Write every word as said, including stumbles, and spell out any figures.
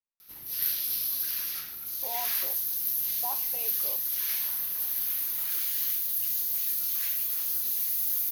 Pronto, tá feito.